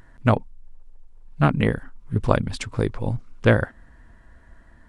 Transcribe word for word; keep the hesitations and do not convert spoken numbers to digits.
"No, not near," replied Mister Claypole. "There."